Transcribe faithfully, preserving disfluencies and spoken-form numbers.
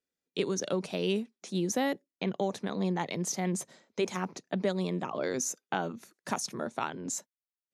it was okay to use it. And ultimately, in that instance, they tapped a billion dollars of customer funds.